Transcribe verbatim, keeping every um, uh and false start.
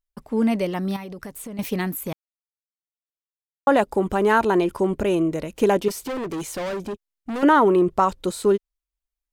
lacune della mia educazione finanziaria. Vuole accompagnarla nel comprendere che la gestione dei soldi non ha un impatto solo